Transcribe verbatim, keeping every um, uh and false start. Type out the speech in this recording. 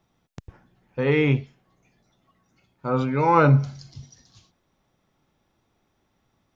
Hey, how's it going?